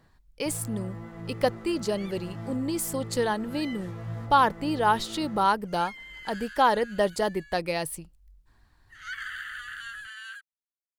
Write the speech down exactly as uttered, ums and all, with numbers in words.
ਇਸ ਨੂੰ ਇਕੱਤੀ ਜਨਵਰੀ ਉੱਨੀ ਸੌ ਚੁਰਾਨਵੇਂ ਨੂੰ ਭਾਰਤੀ ਰਾਸ਼ਟਰੀ ਬਾਗ਼ ਦਾ ਅਧਿਕਾਰਤ ਦਰਜਾ ਦਿੱਤਾ ਗਿਆ ਸੀ।